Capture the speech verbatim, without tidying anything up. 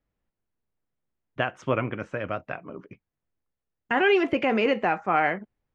That's what I'm going to say about that movie. I don't even think I made it that far.